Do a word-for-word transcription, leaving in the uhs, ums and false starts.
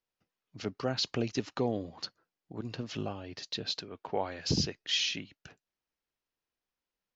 The brass plate of gold wouldn't have lied just to acquire six sheep.